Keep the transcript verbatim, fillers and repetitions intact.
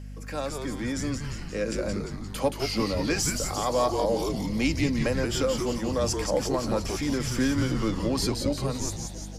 Podcast gewesen. Er ist ein Top-Journalist, aber auch Medienmanager von Jonas Kaufmann, hat viele Filme über große Opern